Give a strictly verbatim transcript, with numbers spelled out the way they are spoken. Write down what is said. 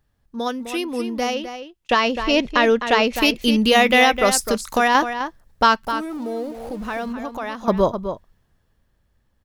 মন্ত্ৰী মুণ্ডাই ট্ৰাইফেড আৰু ট্ৰাইফেড ইণ্ডিয়াৰ দ্বাৰা প্ৰস্তুত কৰা পাকুৰ মৌ শুভাৰম্ভ কৰা হ'ব।